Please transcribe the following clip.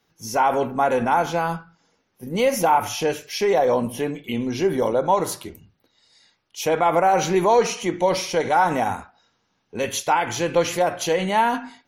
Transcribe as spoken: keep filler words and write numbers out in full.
zawód marynarza w nie zawsze sprzyjającym im żywiole morskim. Trzeba wrażliwości postrzegania, lecz także doświadczenia